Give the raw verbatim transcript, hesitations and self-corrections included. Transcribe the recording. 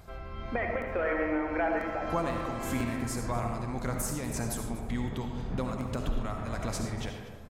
Beh, questo è un, un grande dettaglio. Qual è il confine che separa una democrazia in senso compiuto da una dittatura della classe dirigente?